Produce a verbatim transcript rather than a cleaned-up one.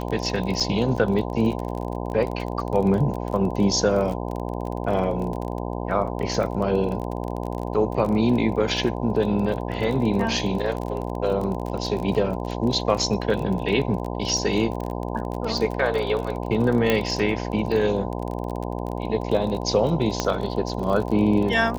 spezialisieren, damit die wegkommen von dieser, ähm, ja, ich sag mal, Dopamin überschüttenden Handymaschine und ähm, dass wir wieder Fuß fassen können im Leben. Ich sehe, ich sehe keine jungen Kinder mehr, ich sehe viele, viele kleine Zombies, sage ich jetzt mal, die Ja,